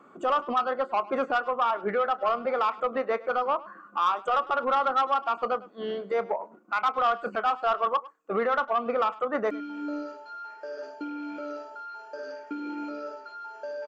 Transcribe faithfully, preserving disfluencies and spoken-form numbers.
চলো তোমাদেরকে সবকিছু শেয়ার করবো, আর ভিডিওটা প্রথম থেকে লাস্ট অব্দি দেখতে থাকো। আর চড়ক কাটা ঘোরাও দেখাবো, তার সাথে যে কাটা ঘোরা হচ্ছে সেটাও শেয়ার করবো। তো ভিডিওটা প্রথম থেকে লাস্ট অব্দি দেখ।